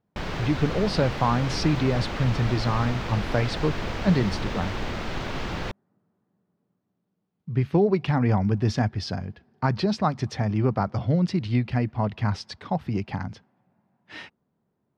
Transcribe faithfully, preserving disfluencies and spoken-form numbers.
You can also find C D S Print and Design on Facebook and Instagram. Before we carry on with this episode, I'd just like to tell you about the Haunted U K Podcast's Ko-fi account.